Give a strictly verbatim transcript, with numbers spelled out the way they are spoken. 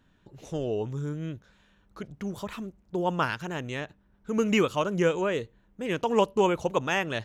โหมึงคือดูเขาทำตัวหมาขนาดเนี้ยคือมึงดีกว่าเขาตั้งเยอะเว้ยไม่เดี๋ยวต้องลดตัวไปคบกับแม่งเลย